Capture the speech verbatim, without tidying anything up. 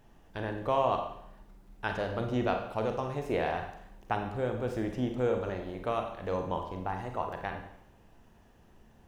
อันนั้นก็อาจจะบางทีแบบเขาจะต้องให้เสียตังค์เพิ่มเพื่อซื้อที่เพิ่มอะไรอย่างนี้ก็เดี๋ยวหมอเขียนใบให้ก่อนละกัน